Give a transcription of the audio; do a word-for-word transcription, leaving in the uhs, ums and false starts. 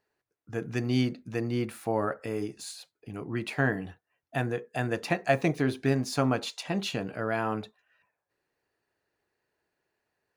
the the need the need for a you know return, and the and the ten, I think there's been so much tension around